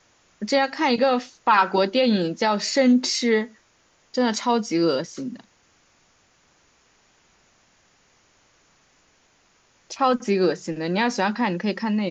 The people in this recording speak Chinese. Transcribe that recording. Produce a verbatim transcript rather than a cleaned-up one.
我之前看一个法国电影叫《生吃》，真的超级恶心的，超级恶心的。你要喜欢看，你可以看那